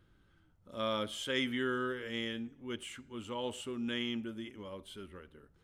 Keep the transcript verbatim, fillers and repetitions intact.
uh, Savior, and which was also named to the, well, it says right there,